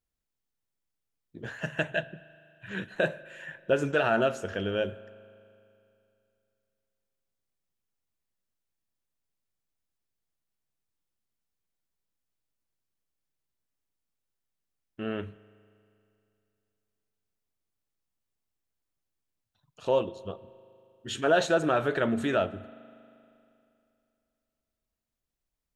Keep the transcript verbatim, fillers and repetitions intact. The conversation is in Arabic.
لازم تلحق نفسك، خلي بالك. امم. خالص بقى. مش ملاش لازمه على فكره، مفيده على فكره.